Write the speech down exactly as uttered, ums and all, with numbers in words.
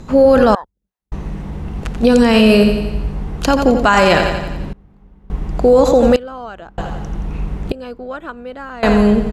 พูดหรอกยังไงถ้ากูไปอ่ะกูก็คงไม่รอดอ่ะยังไงกูว่าทำไม่ได้อะมึง